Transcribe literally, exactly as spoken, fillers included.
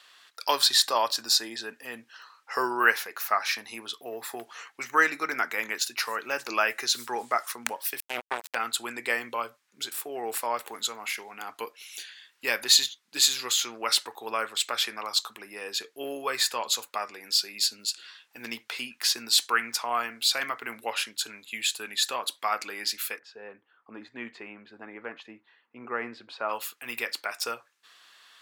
obviously started the season in horrific fashion. He was awful. Was really good in that game against Detroit. Led the Lakers and brought them back from what fifteen points down to win the game by was it four or five points? I'm not sure now. But yeah, this is this is Russell Westbrook all over, especially in the last couple of years. It always starts off badly in seasons, and then he peaks in the springtime. Same happened in Washington and Houston. He starts badly as he fits in on these new teams, and then he eventually ingrains himself and he gets better.